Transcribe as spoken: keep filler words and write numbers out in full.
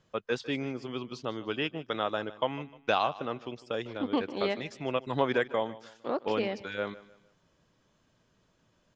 Und deswegen sind wir so ein bisschen am Überlegen, wenn er alleine kommen darf, in Anführungszeichen, dann wird er jetzt Ja, quasi nächsten Monat nochmal wiederkommen. Und okay. ähm,